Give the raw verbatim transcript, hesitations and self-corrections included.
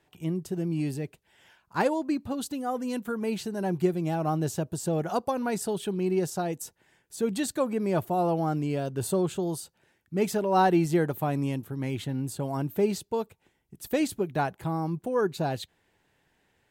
into the music. I will be posting all the information that I'm giving out on this episode up on my social media sites. So just go give me a follow on the uh, the socials. Makes it a lot easier to find the information. So on Facebook, it's facebook.com forward slash